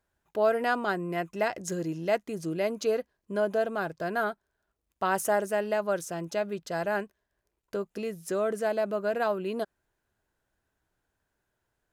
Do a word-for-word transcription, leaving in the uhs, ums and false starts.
पोरण्या मान्न्यांतल्या झरिल्ल्या तिजुल्यांचेर नदर मारतना पासार जाल्ल्या वर्सांच्या विचारान तकली जड जाल्याबगर रावलीना.